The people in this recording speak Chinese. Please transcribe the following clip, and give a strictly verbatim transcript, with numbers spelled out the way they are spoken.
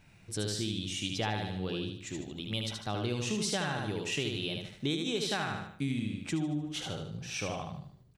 则是以徐佳莹为主，里面唱到柳树下有睡莲，莲叶上玉珠成双。